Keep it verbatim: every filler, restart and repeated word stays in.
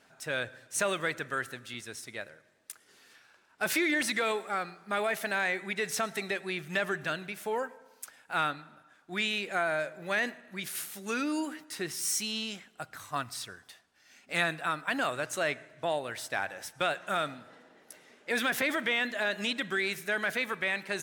to celebrate the birth of Jesus together. A few years ago, um, my wife and I, we did something that we've never done before. Um, we uh, went, we flew to see a concert. And um, I know, that's like baller status, but um, it was my favorite band, uh, Need to Breathe. They're my favorite band because